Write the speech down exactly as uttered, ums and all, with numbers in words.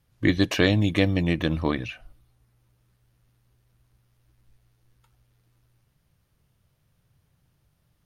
Bydd y trên ugain munud yn hwyr.